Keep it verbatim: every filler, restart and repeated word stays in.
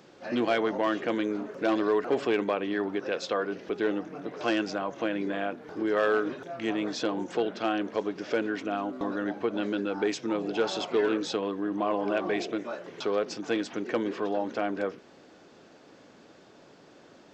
New highway barn coming down the road. Hopefully in about a year we'll get that started, but they're in the plans now, planning that. We are getting some full-time public defenders now. We're going to be putting them in the basement of the Justice Building, so we're remodeling that basement. So that's something that's been coming for a long time to have